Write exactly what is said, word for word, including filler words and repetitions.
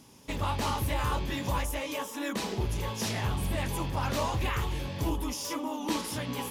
Попался, отбивайся, если будет чем. Смерть у порога, будущему лучше не